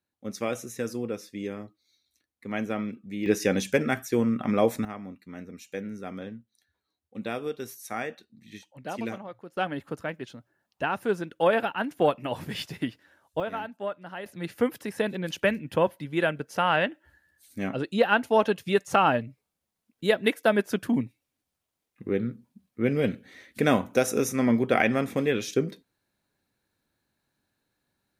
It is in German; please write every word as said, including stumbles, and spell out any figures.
Und zwar ist es ja so, dass wir gemeinsam wie jedes Jahr eine Spendenaktion am Laufen haben und gemeinsam Spenden sammeln. Und da wird es Zeit... Und da Ziele muss man noch kurz sagen, wenn ich kurz reingehe, dafür sind eure Antworten auch wichtig. Eure ja. Antworten heißen nämlich fünfzig Cent in den Spendentopf, die wir dann bezahlen. Ja. Also ihr antwortet, wir zahlen. Ihr habt nichts damit zu tun. Win, win, win. Genau, das ist nochmal ein guter Einwand von dir, das stimmt.